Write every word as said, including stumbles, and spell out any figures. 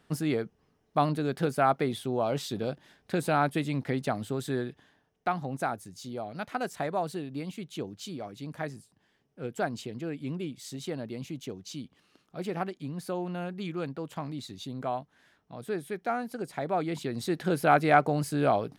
公司也帮这个特斯拉背书啊，而使得特斯拉最近可以讲说是当红炸子鸡啊。那它的财报是连续九季啊，已经开始呃赚钱，就是盈利实现了连续九季，而且它的营收呢、利润都创历史新高哦。所以，所以当然这个财报也显示特斯拉这家公司哦，